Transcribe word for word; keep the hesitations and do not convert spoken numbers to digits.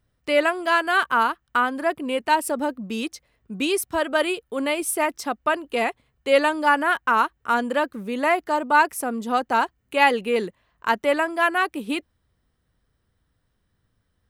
तेलंगाना आ आन्ध्रक नेतासभक बीच बीस फरवरी उन्नैस सए छप्पन केँ तेलंगाना आ आन्ध्रक विलय करबाक समझौता कयल गेल आ तेलंगानाक हित